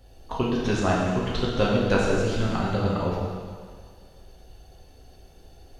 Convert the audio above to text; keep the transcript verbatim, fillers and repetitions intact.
gründete seinen Rücktritt damit, dass er sich nun anderen aufopferte.